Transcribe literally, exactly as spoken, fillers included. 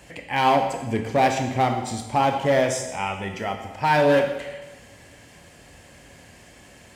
Check out the Clashing Conferences podcast. Uh, they dropped the pilot.